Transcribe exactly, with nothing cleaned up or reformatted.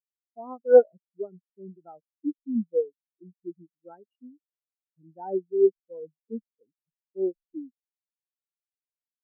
Father at once sent about fifteen birds into his right tree, and thy word for a distance of four feet.